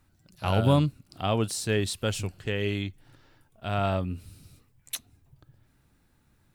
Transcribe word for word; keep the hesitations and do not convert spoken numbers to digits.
Album? Uh, I would say Special K. Um,